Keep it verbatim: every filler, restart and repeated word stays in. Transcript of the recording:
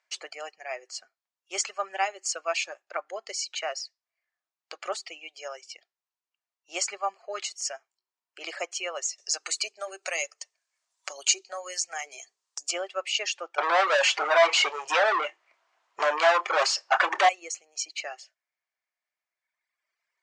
что делать нравится. Если вам нравится ваша работа сейчас, то просто ее делайте. Если вам хочется или хотелось запустить новый проект, получить новые знания, сделать вообще что-то новое, что вы раньше не делали, но у меня вопрос, а когда, если не сейчас?